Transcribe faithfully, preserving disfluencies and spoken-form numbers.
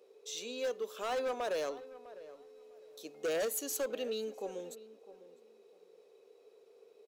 Dia do raio amarelo, que desce sobre mim como um